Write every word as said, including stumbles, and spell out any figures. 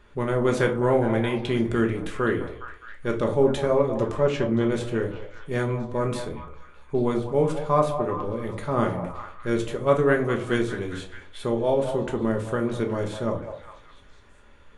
When I was at Rome in eighteen thirty-three, at the hotel of the Prussian minister M. Bunsen, who was most hospitable and kind as to other English visitors, so also to my friends and myself.